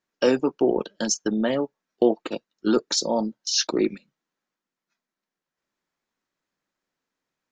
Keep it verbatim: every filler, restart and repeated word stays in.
overboard as the male orca looks on screaming.